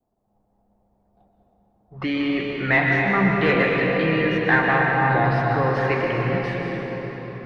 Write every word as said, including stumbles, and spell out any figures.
The maximum depth is above Moscow city limits.